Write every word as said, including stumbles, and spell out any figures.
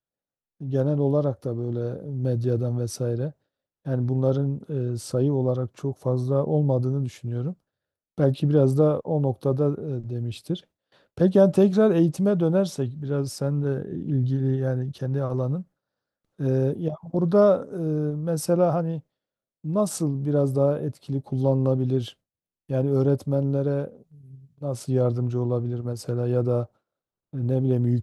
Genel olarak da böyle medyadan vesaire. Yani bunların e, sayı olarak çok fazla olmadığını düşünüyorum. Belki biraz da o noktada e, demiştir. Peki yani tekrar eğitime dönersek biraz sen de ilgili yani kendi alanın. E, ya orada e, mesela hani nasıl biraz daha etkili kullanılabilir? Yani öğretmenlere nasıl yardımcı olabilir mesela ya da ne bileyim